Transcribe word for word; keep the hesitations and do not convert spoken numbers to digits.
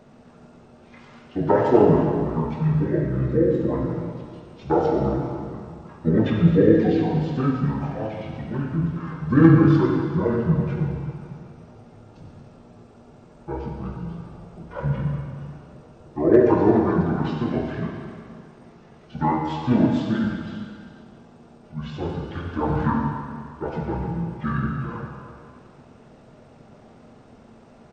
So that's why we're here to evolve, evolve right now. That's why we're here. But once you evolve to a certain state, your consciousness awakens, then they say, now you can return. That's what they do. They're all technologies, but they're still up here. So they're still in stages. So we start to get down here. That's what I'm getting down.